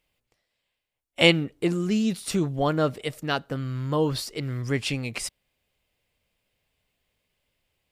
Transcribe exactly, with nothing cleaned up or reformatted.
And it leads to one of, if not the most enriching experience